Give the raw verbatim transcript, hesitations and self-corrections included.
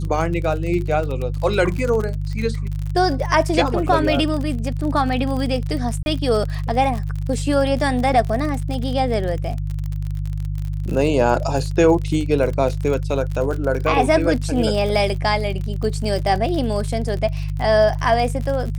बाहर निकालने की क्या जरूरत, और लड़के रो रहे हैं सीरियसली। तो अच्छा जब तुम कॉमेडी मूवी जब तुम कॉमेडी मूवी देखते हो हंसते क्यों? अगर खुशी हो रही है तो अंदर रखो ना, हंसने की क्या जरूरत है? नहीं यार हंसते हो ठीक है, लड़का हंसते हुए अच्छा लगता है, बट लड़का ऐसा कुछ नहीं है, लड़का लड़की कुछ नहीं होता भाई, इमोशंस होते हैं। अब वैसे तो